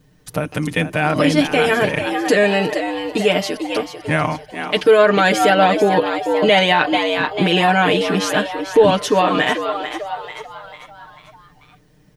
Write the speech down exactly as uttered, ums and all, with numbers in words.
että miten tää olisi ehkä ihan sellainen ikäs juttu. Joo. Et kun normaalisti siellä on joku neljä, neljä miljoonaa ihmistä, puolet Suomea.